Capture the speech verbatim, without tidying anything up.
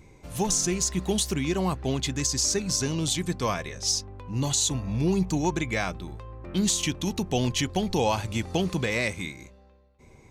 Vocês que construíram a ponte desses seis anos de vitórias. Nosso muito obrigado. instituto ponte ponto org ponto br